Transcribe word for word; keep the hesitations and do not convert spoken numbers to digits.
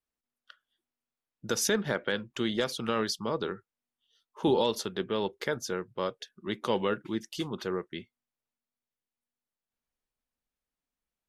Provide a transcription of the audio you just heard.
The same happened to Yasunari's mother, who also developed cancer but recovered with chemotherapy.